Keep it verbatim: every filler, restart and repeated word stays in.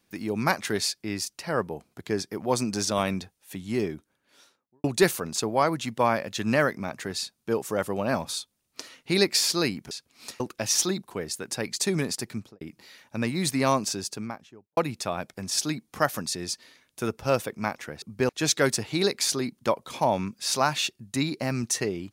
that your mattress is terrible because it wasn't designed for you. We're all different, so why would you buy a generic mattress built for everyone else? Helix Sleep built a sleep quiz that takes two minutes to complete, and they use the answers to match your body type and sleep preferences to the perfect mattress. Just go to helix sleep dot com slash D M T